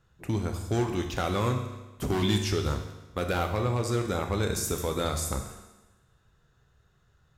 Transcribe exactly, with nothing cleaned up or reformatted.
توح خرد و کلان تولید شدم و در حال حاضر در حال استفاده هستم.